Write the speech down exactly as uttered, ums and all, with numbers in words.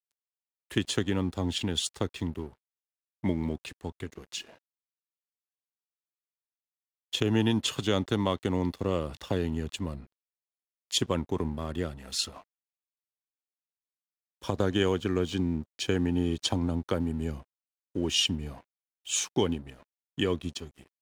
뒤척이는 당신의 스타킹도 묵묵히 벗겨줬지. 재민인 처제한테 맡겨놓은 터라 다행이었지만 집안 꼴은 말이 아니었어. 바닥에 어질러진 재민이 장난감이며 옷이며 수건이며 여기저기